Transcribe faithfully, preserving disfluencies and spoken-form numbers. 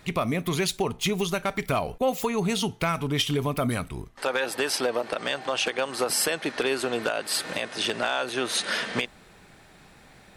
equipamentos esportivos da capital. Qual foi o resultado deste levantamento? Através desse levantamento, nós chegamos a cento e treze unidades, entre ginásios,